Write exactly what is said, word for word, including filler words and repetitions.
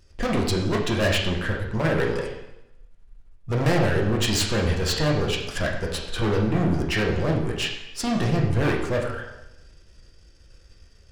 Pendleton looked at Ashton-Kirk admiringly. The manner in which his friend had established the fact that Spatola knew the German language seemed to him very clever.